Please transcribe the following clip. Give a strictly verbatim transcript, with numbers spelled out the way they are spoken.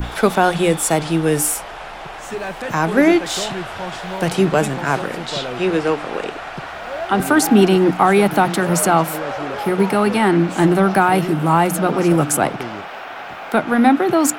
profile, he had said he was average, but he wasn't average. He was overweight. On first meeting, Aria thought to herself, here we go again, another guy who lies about what he looks like. But remember those